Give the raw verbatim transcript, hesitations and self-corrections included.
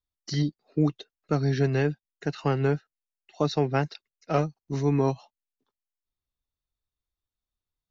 dix route Paris-Genève, quatre-vingt-neuf, trois cent vingt à Vaumort